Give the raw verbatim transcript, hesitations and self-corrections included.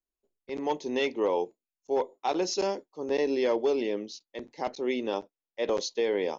in Montenegro for Alisa Cornelia Williams and Katarina at Osteria.